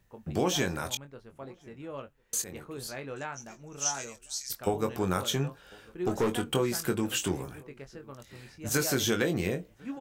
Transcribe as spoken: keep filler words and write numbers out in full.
Божия начин е с Бога по начин, по който Той иска да общуваме. За съжаление,